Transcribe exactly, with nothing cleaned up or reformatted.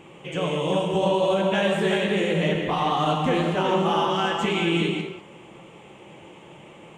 जो वो नजर है पाक